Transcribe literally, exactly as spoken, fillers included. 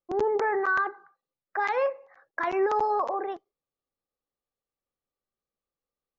மூன்று நாட்கள் கல்லூரி